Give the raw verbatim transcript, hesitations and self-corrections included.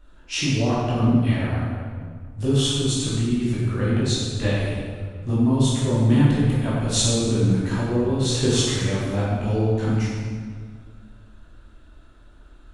She walked on air. This was to be the greatest day, the most romantic episode in the colorless history of that dull country.